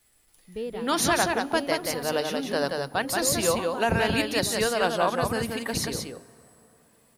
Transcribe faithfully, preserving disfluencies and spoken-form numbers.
No serà competència de la Junta de Compensació la realització de les obres d'edificació.